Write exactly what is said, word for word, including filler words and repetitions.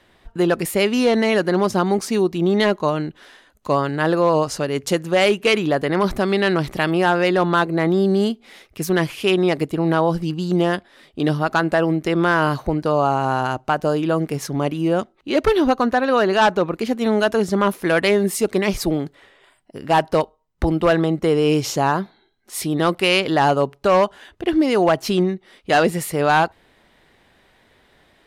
De lo que se viene, lo tenemos a Muxi Butinina con, con algo sobre Chet Baker, y la tenemos también a nuestra amiga Velo Magnanini, que es una genia, que tiene una voz divina, y nos va a cantar un tema junto a Pato Dillon, que es su marido. Y después nos va a contar algo del gato, porque ella tiene un gato que se llama Florencio, que no es un gato puntualmente de ella, sino que la adoptó, pero es medio guachín y a veces se va.